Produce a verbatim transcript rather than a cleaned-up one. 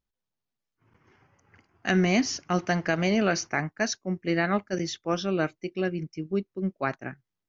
A més, el tancament i les tanques compliran el que disposa l'article vint-i-vuit punt quatre.